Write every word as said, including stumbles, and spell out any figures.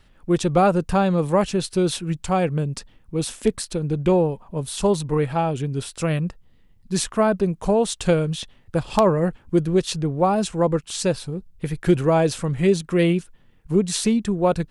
which about the time of Rochester's retirement was fixed on the door of Salisbury House in the Strand, described in coarse terms the horror with which the wise Robert Cecil, if he could rise from his grave, would see to what a